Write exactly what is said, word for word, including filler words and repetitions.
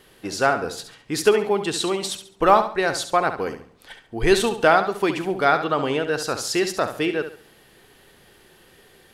estão em condições próprias para banho. O resultado foi divulgado na manhã desta sexta-feira,